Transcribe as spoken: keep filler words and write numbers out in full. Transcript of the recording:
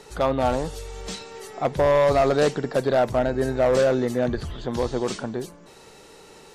ാണ്. അപ്പോൾ വളരെ കിടക്കാത്തൊരു ആപ്പാണ്. ഇതിന് ഡൗൺലോഡ് ചെയ്യാൻ ലിങ്ക് ഞാൻ ഡിസ്ക്രിപ്ഷൻ ബോക്സിൽ കൊടുക്കുന്നുണ്ട്.